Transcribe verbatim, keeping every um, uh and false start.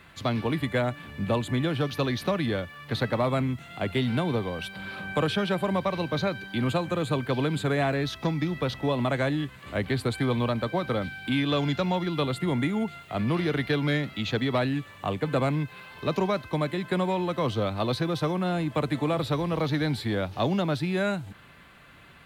es van qualificar dels millors jocs de la història, que s'acabaven aquell nou d'agost. Però això ja forma part del passat, i nosaltres el que volem saber ara és com viu Pasqual Maragall aquest estiu del noranta-quatre. I la unitat mòbil de l'estiu en viu, amb Núria Riquelme i Xavier Vall al capdavant, l'ha trobat com aquell que no vol la cosa, a la seva segona i particular segona residència, a una masia